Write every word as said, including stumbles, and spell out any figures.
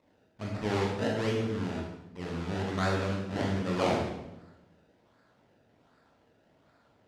control operation is more silent on the wall.